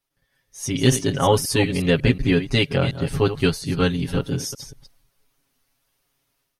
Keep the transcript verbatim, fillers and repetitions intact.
Sie ist in Auszügen in der Bibliotheca de Photios überliefert ist.